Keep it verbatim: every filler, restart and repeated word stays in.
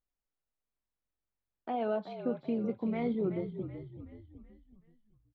É, eu acho que o físico me ajuda, assim.